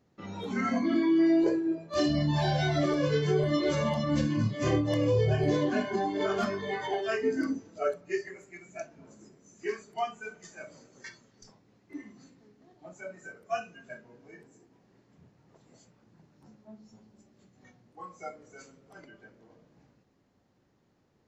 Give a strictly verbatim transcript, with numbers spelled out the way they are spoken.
one seventy-seven under tempo.